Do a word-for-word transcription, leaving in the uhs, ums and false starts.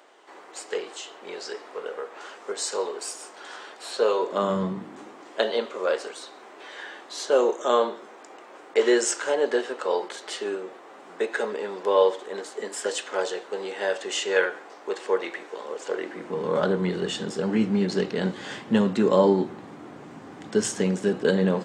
stage music, whatever, for soloists. So, um, and improvisers. So, um, it is kind of difficult to become involved in in such project when you have to share with forty people or thirty people or other musicians and read music and, you know, do all these things that, uh, you know,